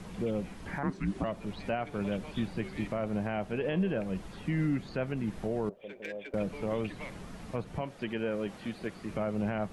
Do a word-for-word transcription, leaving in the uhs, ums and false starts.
the passing prop for Stafford at two sixty-five and a half. It ended at like two seventy-four or something like that. So I was I was pumped to get it at like two sixty-five and a half.